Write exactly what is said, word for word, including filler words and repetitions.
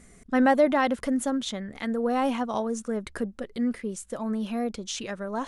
My mother died of consumption, and the way I have always lived could but increase the only heritage she ever left